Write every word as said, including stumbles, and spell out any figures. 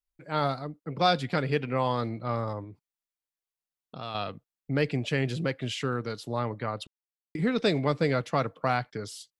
Uh, I'm, I'm glad you kind of hit it on um, uh, making changes, making sure that's aligned with God's. Here's the thing. One thing I try to practice